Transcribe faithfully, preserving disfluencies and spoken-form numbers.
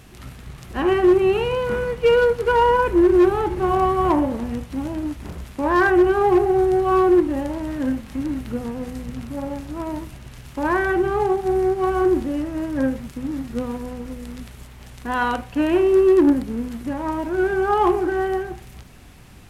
And the angels guarding up all that time, where no one dares to go, where no one dares to go. Out came his daughter on death,